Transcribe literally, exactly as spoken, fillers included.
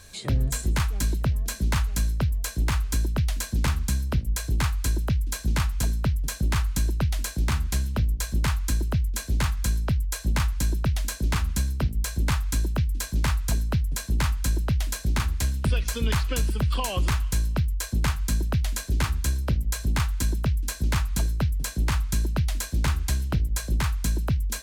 Sex and expensive cars.